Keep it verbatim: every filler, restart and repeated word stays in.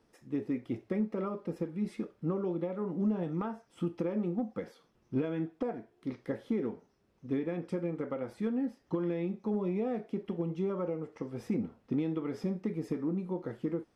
desde que está instalado este servicio, no lograron una vez más sustraer ningún peso. Lamentar que el cajero deberá entrar en reparaciones con las incomodidades que esto conlleva para nuestros vecinos, teniendo presente que es el único cajero